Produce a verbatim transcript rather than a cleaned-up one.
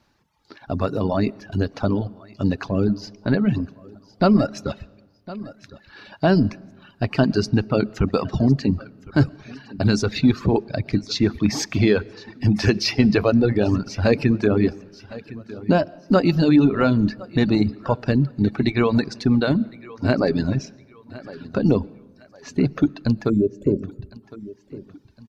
about the light and the tunnel and the clouds and everything. None of that stuff. None of that stuff. And I can't just nip out for a bit of haunting. And there's a few folk I could cheerfully scare into a change of undergarments, I can tell you. Now, not even though you look around, maybe pop in and the pretty girl next to him down. That might be nice. But no, stay put until you're stable.